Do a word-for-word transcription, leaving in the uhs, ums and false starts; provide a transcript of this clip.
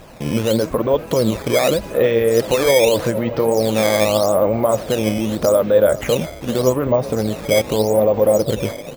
mi vende il prodotto industriale e poi ho seguito una, un master in Digital Art Direction. Dopo il master ho iniziato a lavorare per questo